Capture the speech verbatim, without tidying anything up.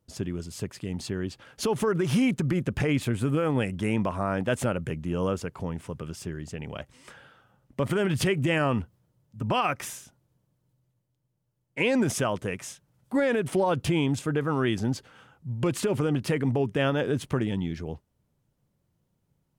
City was a six-game series. So for the Heat to beat the Pacers, they're only a game behind. That's not a big deal. That was a coin flip of a series anyway. But for them to take down the Bucks and the Celtics, granted flawed teams for different reasons, but still for them to take them both down, it's pretty unusual.